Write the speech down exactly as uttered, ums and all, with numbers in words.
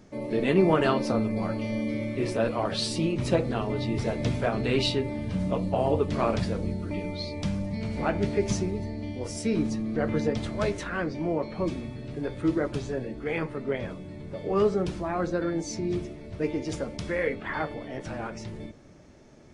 than anyone else on the market is that our seed technology is at the foundation of all the products that we produce. Why do we pick seeds? Well, seeds represent twenty times more potent than the fruit represented, gram for gram. The oils and flowers that are in seeds make it just a very powerful antioxidant.